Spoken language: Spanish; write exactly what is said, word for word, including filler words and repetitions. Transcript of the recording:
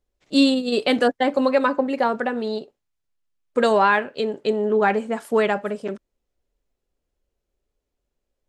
Y entonces es como que más complicado para mí probar en, en lugares de afuera, por ejemplo.